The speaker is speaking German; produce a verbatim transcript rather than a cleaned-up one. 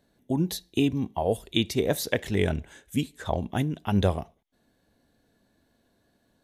und eben auch E T Fs erklären, wie kaum ein anderer.